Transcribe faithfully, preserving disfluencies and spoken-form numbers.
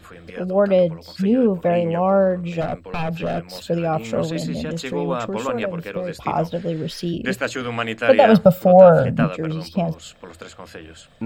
awarded new, very large uh, projects for the offshore wind industry, which were sort of very positively received. But that was before New Jersey's cancer.